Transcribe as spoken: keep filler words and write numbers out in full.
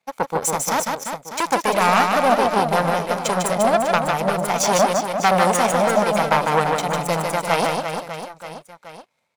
phục vụ sản xuất. Trước thực tế đó, các đơn vị thủy nông đã tập trung dẫn nước bằng máy bơm dã chiến và nối dài ống bơm để đảm bảo nguồn cho nông dân gieo cấy.